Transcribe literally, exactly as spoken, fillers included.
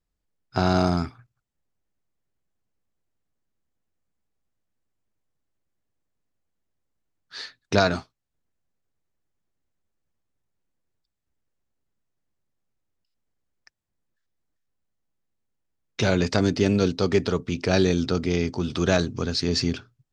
Ah, claro. Claro, le está metiendo el toque tropical, el toque cultural, por así decir.